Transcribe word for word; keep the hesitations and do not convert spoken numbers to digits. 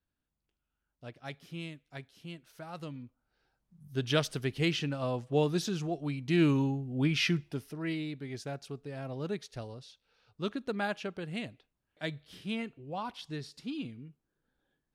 Like, I can't, I can't fathom the justification of, well, this is what we do. We shoot the three because that's what the analytics tell us. Look at the matchup at hand. I can't watch this team